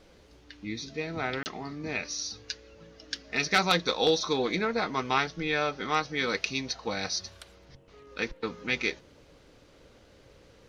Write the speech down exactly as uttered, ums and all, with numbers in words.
Use the damn ladder on this. And it's got like the old school, you know what that reminds me of? It reminds me of like King's Quest. Like to make it